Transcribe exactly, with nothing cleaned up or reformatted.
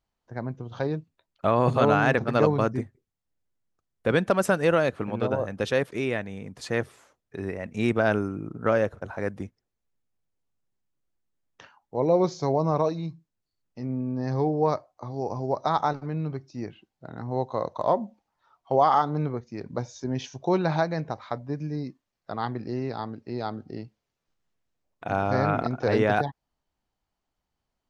انت كمان انت متخيل اللي اه هو انا انت عارف انا تتجوز الابهات دي. دي. طب انت مثلا ايه رأيك في اللي الموضوع ده؟ هو انت شايف ايه يعني؟ انت شايف يعني ايه بقى ال- رأيك في الحاجات دي؟ والله بص، هو انا رأيي ان هو هو هو اعقل منه بكتير، يعني هو ك- كأب هو اعقل منه بكتير، بس مش في كل حاجة انت هتحدد لي انا اعمل ايه اعمل ايه اعمل ايه. انت فاهم؟ آه انت انت هي في